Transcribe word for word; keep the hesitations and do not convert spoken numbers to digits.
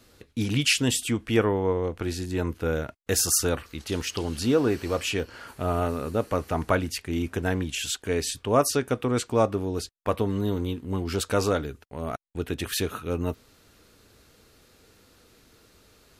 и личностью первого президента СССР, и тем, что он делает, и вообще да, там политика и экономическая ситуация, которая складывалась. Потом, ну, не, мы уже сказали, вот этих всех